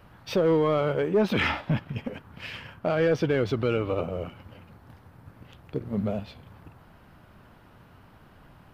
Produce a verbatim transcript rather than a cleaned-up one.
So uh, yesterday, uh, yesterday was a bit of a bit of a mess.